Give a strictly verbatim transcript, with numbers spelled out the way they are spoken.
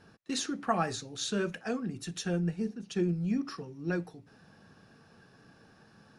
This reprisal served only to turn the hitherto neutral local